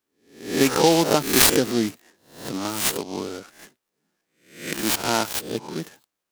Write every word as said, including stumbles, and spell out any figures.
They called that discovery the master work. It was half liquid,